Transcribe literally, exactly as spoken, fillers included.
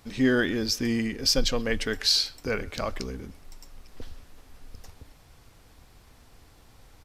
Here is the essential matrix that it calculated.